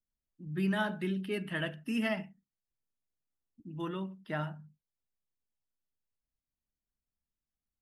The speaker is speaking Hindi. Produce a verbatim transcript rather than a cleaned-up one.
बिना दिल के धड़कती है। बोलो क्या।